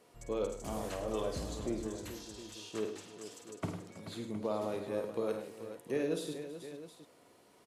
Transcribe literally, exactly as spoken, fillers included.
But, I don't know, I like some speakers and shit that you can buy like that. But, yeah, this is...